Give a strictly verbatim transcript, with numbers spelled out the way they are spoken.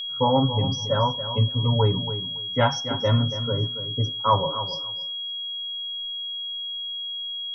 thrown himself into the way just to demonstrate his powers.